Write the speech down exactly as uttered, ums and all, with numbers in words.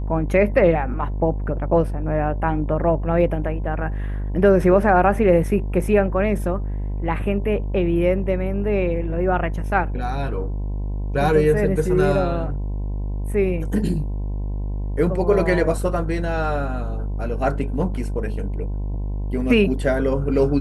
con Chester era más pop que otra cosa, no era tanto rock, no había tanta guitarra. Entonces, si vos agarrás y les decís que sigan con eso, la gente evidentemente lo iba a rechazar. Claro, claro, y ellos Entonces empiezan a... decidieron. Sí, Es un poco lo que le como. pasó también a, a los Arctic Monkeys, por ejemplo, que uno Sí, escucha los, los